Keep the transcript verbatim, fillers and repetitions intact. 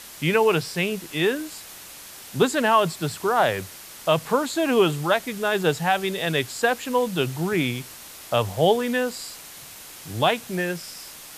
Do you know what a saint is? Listen how it's described. A person who is recognized as having an exceptional degree of holiness, likeness,